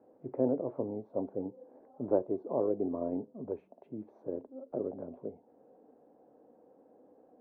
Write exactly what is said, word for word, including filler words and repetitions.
"You cannot offer me something that is already mine," the chief said arrogantly.